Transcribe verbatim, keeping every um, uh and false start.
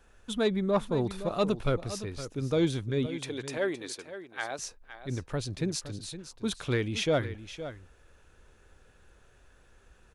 may be muffled for other purposes than those of mere utilitarianism, as, in the present instance, was clearly shown.